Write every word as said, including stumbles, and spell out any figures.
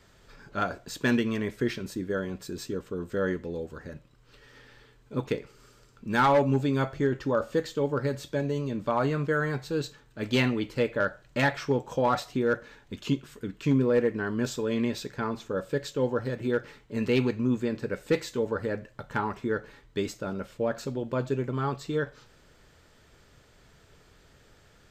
Uh, spending and efficiency variances here for variable overhead. Okay, now moving up here to our fixed overhead spending and volume variances. Again, we take our actual cost here, accumulated in our miscellaneous accounts for our fixed overhead here, and they would move into the fixed overhead account here based on the flexible budgeted amounts here.